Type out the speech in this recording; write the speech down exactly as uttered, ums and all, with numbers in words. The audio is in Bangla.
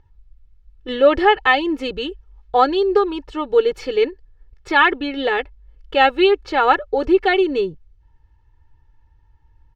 লোঢার আইনজীবী অনিন্দ্য মিত্র বলেছিলেন, চার বিড়লার ক্যাভিয়েট চাওয়ার অধিকারই নেই।